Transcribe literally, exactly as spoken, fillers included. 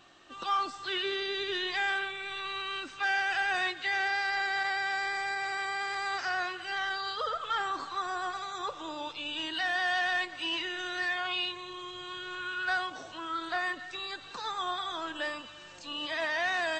قالت يا